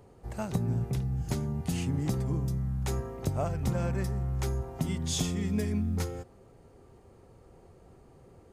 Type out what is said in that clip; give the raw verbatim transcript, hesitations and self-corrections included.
だが君と離れ一年